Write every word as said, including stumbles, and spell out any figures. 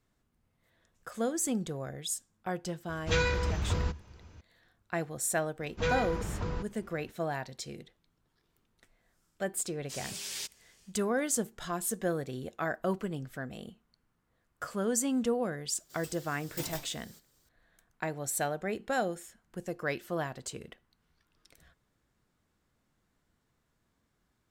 Closing doors are divine protection. I will celebrate both with a grateful attitude. Let's do it again. Doors of possibility are opening for me. Closing doors are divine protection. I will celebrate both with a grateful attitude.